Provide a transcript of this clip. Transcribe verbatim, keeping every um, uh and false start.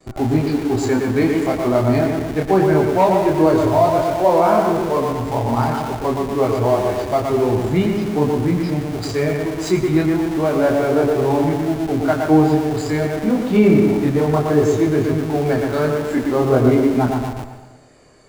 com vinte e um por cento deste faturamento. Depois vem o polo de duas rodas, colado no polo de informática. O polo de duas rodas faturou vinte vírgula vinte e um por cento, seguido do eletroeletrônico com quatorze por cento e o químico, que deu uma crescida junto com o mecânico, ficando ali na